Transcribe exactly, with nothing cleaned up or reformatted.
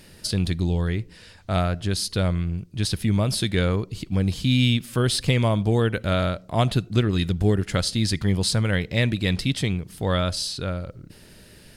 into glory. Uh, just um, just a few months ago, he, when he first came on board, uh, onto literally the board of trustees at Greenville Seminary and began teaching for us uh,